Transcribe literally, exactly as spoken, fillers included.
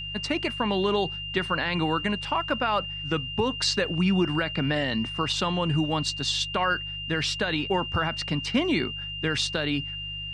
take it from a little different angle. We're going to talk about the books that we would recommend for someone who wants to start their study or perhaps continue their study